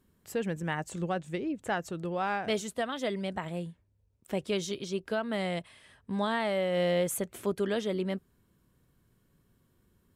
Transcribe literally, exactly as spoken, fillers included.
ça, je me dis, mais as-tu le droit de vivre? T'sais, as-tu le droit... Ben justement, je le mets pareil. Fait que j'ai, j'ai comme... Euh, moi, euh, cette photo-là, je l'ai même